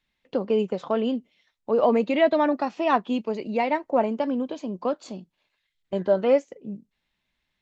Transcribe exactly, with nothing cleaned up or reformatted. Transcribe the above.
que dices: "Jolín, o o me quiero ir a tomar un café aquí", pues ya eran cuarenta minutos en coche. Entonces,